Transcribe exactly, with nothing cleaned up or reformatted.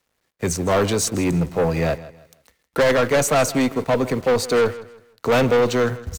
his largest lead in the poll yet. Greg, our guest last week, Republican pollster Glenn Bolger,